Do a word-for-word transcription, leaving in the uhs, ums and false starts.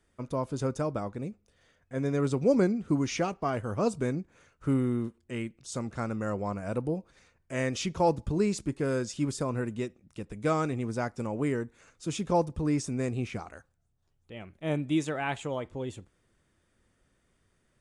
jumped off his hotel balcony. And then there was a woman who was shot by her husband who ate some kind of marijuana edible. And she called the police because he was telling her to get, get the gun and he was acting all weird. So she called the police and then he shot her. Damn. And these are actual like police.